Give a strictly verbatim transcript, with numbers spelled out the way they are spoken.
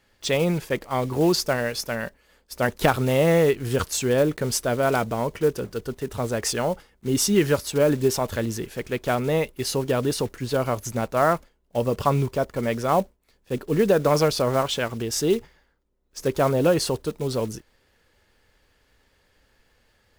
Chain, fait qu'en gros, c'est un, c'est un, c'est un carnet virtuel, comme si tu avais à la banque, tu as toutes tes transactions, mais ici, il est virtuel et décentralisé. Fait que le carnet est sauvegardé sur plusieurs ordinateurs. On va prendre nous quatre comme exemple. Fait qu'au lieu d'être dans un serveur chez R B C, ce carnet-là est sur tous nos ordis.